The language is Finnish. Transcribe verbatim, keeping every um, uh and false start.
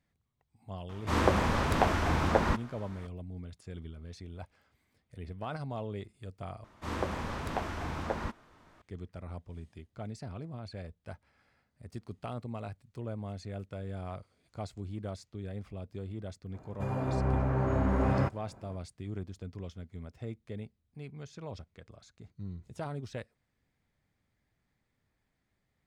malli. Niin kauan me ei olla mun mielestä selvillä vesillä. Eli se vanha malli, jota kevyttä rahapolitiikkaa, niin sehän oli vaan se, että, että sitten kun taantuma lähti tulemaan sieltä ja kasvu hidastui ja inflaatio hidastui, niin korona laski. Ja sitten vastaavasti yritysten tulosnäkymät heikkeni, niin myös silloin osakkeet laski. Mm. Et sehän on niinku se